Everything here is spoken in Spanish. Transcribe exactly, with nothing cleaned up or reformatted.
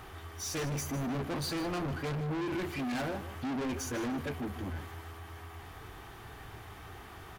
Se distinguió por ser una mujer muy refinada y de excelente cultura.